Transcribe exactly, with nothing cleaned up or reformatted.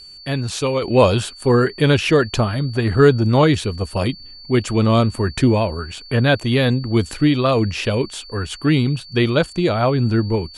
And so it was, for in a short time they heard the noise of the fight, which went on for two hours, and at the end, with three loud shouts or screams, they left the isle in their boats.